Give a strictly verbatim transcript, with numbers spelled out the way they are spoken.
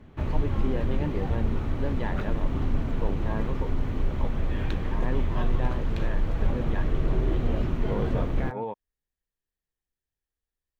เข้าไปเคลียร์ไม่งั้นเดี๋ยวมันเรื่องใหญ่แล้วแบบส่งงานก็ส่งออกสินค้าให้ลูกค้าไม่ได้ใช่ไหมเป็นเรื่องใหญ่โดยส่วนกลาง